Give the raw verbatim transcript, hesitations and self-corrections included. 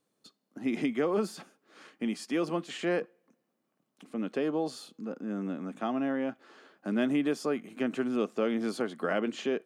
he, he goes and he steals a bunch of shit from the tables in the, in the common area. And then he just, like, he kind of turns into a thug and he just starts grabbing shit